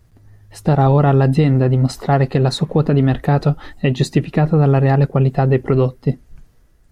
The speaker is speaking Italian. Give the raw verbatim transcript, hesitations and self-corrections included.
Starà ora all'azienda dimostrare che la sua quota di mercato è giustificata dalla reale qualità dei prodotti.